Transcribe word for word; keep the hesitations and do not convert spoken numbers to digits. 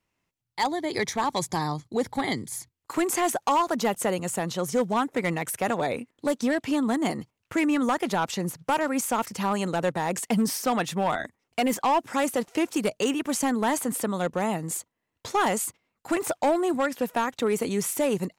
Elevate your travel style with Quince. Quince has all the jet-setting essentials you'll want for your next getaway, like European linen, premium luggage options, buttery soft Italian leather bags, and so much more. And is all priced at fifty to eighty percent less than similar brands. Plus, Quince only works with factories that use safe and